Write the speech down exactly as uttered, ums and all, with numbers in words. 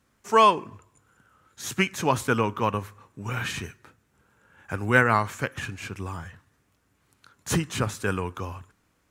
throne. Speak to us, dear Lord God, of worship and where our affection should lie. Teach us, dear Lord God,